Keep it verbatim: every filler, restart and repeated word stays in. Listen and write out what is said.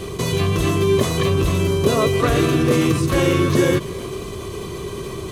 The friendly stranger.